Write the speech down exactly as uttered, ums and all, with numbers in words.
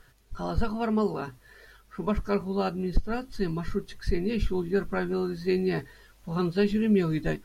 Каласа хӑвармалла: Шупашкар хула администрацийӗ маршрутчиксене ҫул йӗр правилисене пӑлханса ҫӳреме ыйтать.